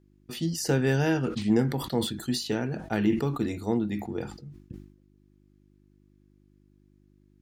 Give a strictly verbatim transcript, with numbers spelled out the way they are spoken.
Ces photographies s'avérèrent d'une importance cruciale à l'époque des grandes découvertes.